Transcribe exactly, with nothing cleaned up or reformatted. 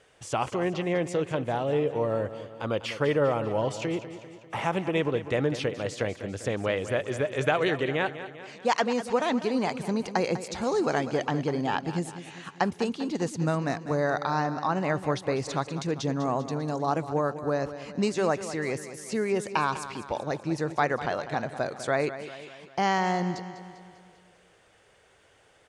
software engineer in Silicon Valley or I'm a trader on Wall Street, I haven't been able to demonstrate my strength in the same way. Is that is that is that what you're getting at? Yeah, I mean, it's what I'm getting at because I mean, I, it's totally what I get. I'm getting at because I'm thinking to this moment where I'm on an Air Force base talking to a general, doing a lot of work with, and these are like serious, serious ass people. Like these are fighter pilot kind of folks, right? And